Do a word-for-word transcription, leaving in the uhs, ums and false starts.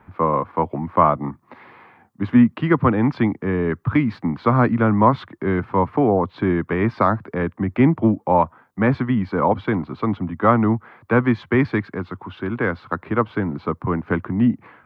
for, for rumfarten. Hvis vi kigger på en anden ting, øh, prisen, så har Elon Musk øh, for få år tilbage sagt, at med genbrug og massevis af opsendelser, sådan som de gør nu, der vil SpaceX altså kunne sælge deres raketopsendelser på en Falcon ni